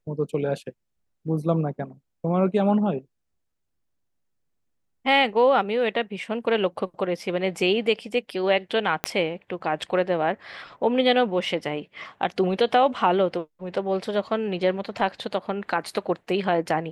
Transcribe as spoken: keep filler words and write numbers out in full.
মতো চলে আসে। বুঝলাম না কেন, তোমারও কি এমন হয়? হ্যাঁ গো, আমিও এটা ভীষণ করে লক্ষ্য করেছি। মানে যেই দেখি যে কেউ একজন আছে একটু কাজ করে দেওয়ার, অমনি যেন বসে যাই। আর তুমি তো তাও ভালো, তুমি তো বলছো যখন নিজের মতো থাকছো তখন কাজ তো করতেই হয়, জানি।